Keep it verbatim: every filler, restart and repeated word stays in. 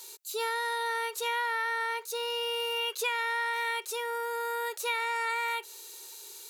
キャーキャーキーキャーキューキャー